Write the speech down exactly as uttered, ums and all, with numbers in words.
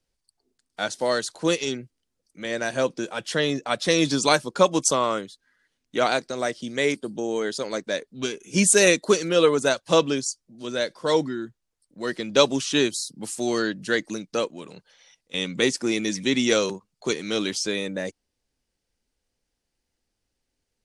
as far as Quentin, man, I helped it. I trained. I changed his life a couple times. Y'all acting like he made the boy or something like that. But he said Quentin Miller was at Publix, was at Kroger, working double shifts before Drake linked up with him. And basically in this video, Quentin Miller saying that